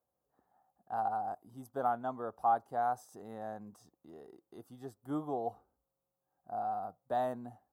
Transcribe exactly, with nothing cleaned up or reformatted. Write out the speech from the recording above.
Uh, he's been on a number of podcasts, and if you just Google uh, Ben